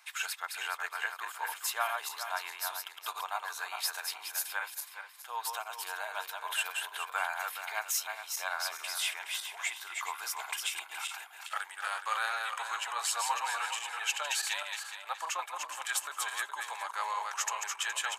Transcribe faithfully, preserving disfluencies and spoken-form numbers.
i przez papieża dekretów oficjalnie uznaje cud dokonany za jej wstawiennictwem, to ostatnie wiele lat potrzebne do beatyfikacji i teraz Ojciec Święty musi tylko wyznaczyć jej datę. Armida Barelli pochodziła z zamożnej rodziny mieszczańskiej. Na początku dwudziestego wieku pomagała opuszczonym dzieciom,